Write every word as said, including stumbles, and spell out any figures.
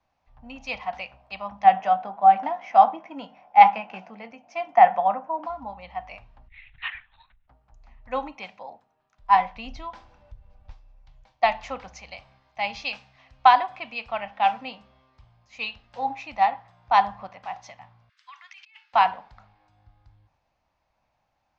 নিজের হাতে, এবং তার যত গয়না সবই তিনি একে একে তুলে দিচ্ছেন তার বড় বৌমা মোমের হাতে। রমিতের বউ, আর রিজু তার ছোট ছেলে, তাই সে পালককে বিয়ে করার কারণেই সেই অংশীদার পালক হতে পারছে না। অন্যদিকে পালক